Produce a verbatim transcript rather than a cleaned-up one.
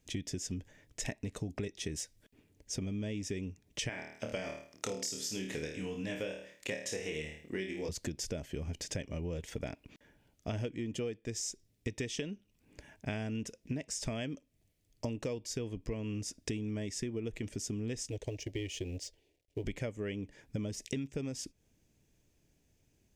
due to some technical glitches. Some amazing chat about Gods of Snooker that you will never get to hear. Really was good stuff. You'll have to take my word for that. I hope you enjoyed this edition. And next time on Gold, Silver, Bronze, Dean Macy, we're looking for some listener contributions. We'll be covering the most infamous